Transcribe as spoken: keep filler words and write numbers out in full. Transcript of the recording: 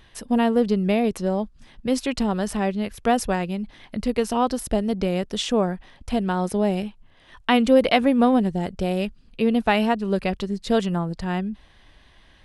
When I lived in Marysville, Mister Thomas hired an express wagon and took us all to spend the day at the shore, ten miles away. I enjoyed every moment of that day, even if I had to look after the children all the time.